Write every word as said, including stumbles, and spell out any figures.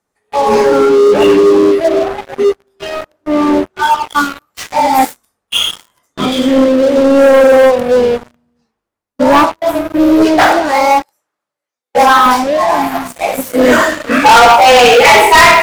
Okay, let's start